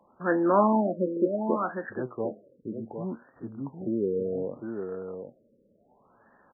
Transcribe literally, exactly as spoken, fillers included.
Rendement, réflexion, réflexion. D'accord. Et du coup, tu dis que, euh,